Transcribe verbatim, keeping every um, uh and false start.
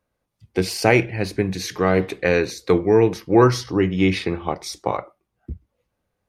The site has been described as "the world's worst radiation hotspot".